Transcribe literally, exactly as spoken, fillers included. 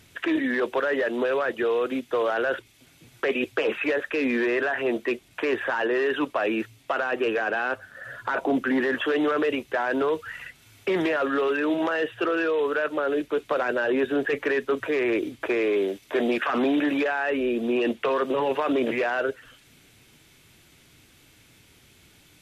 que vivió por allá en Nueva York y todas las peripecias que vive la gente que sale de su país para llegar a, a cumplir el sueño americano, y me habló de un maestro de obra, hermano, y pues para nadie es un secreto que, que, que mi familia y mi entorno familiar